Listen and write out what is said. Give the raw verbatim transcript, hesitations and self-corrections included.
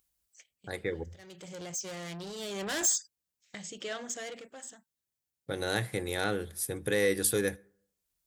Ay, qué con los bueno. trámites de la ciudadanía y demás. Así que vamos a ver qué pasa. Pues nada, genial. Siempre yo soy de